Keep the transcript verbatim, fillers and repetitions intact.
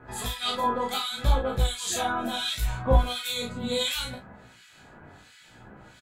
そんなこと考えたってもしゃあないこの道へ